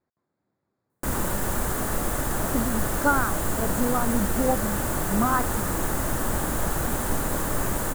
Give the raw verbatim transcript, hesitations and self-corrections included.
Старика родила любовница, матери.